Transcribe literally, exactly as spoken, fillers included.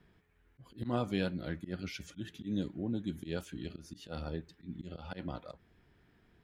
Noch immer werden algerische Flüchtlinge ohne Gewähr für ihre Sicherheit in ihre Heimat abgeschoben.